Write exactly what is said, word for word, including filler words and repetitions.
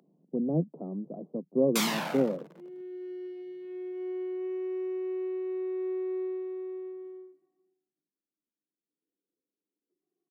When night comes, I shall throw them outdoors.